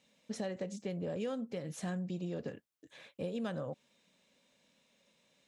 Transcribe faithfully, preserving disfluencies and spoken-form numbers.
された時点では よんてんさんビリオドル、えー、今の